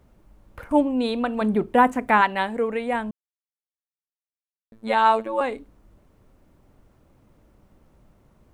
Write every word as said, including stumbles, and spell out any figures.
พรุ่งนี้มันวันหยุดราชการนะรู้หรือยังยาวด้วย